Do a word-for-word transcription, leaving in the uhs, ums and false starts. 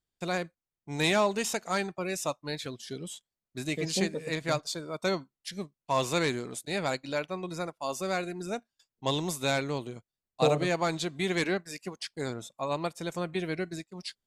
Mesela hep neyi aldıysak aynı paraya satmaya çalışıyoruz. Biz de ikinci şey Kesinlikle el katılıyorum. fiyatlı şey tabii çünkü fazla veriyoruz. Niye? Vergilerden dolayı zaten fazla verdiğimizden malımız değerli oluyor. Araba Doğru. yabancı bir veriyor biz iki buçuk veriyoruz. Adamlar telefona bir veriyor biz iki buçuk.